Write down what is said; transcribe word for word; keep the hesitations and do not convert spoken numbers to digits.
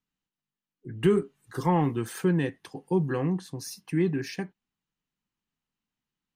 Deux grandes fenêtres oblongues sont situées de chaque côté.